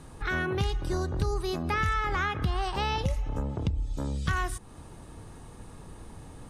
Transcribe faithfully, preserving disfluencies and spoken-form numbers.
I make you tu vida la gay.